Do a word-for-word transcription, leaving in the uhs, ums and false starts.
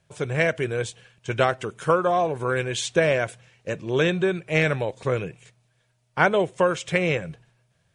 and happiness to Doctor Kurt Oliver and his staff at Linden Animal Clinic. I know firsthand